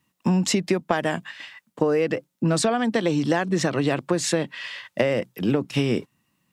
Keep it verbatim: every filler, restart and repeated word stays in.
un sitio para poder no solamente legislar, desarrollar pues eh, eh, lo que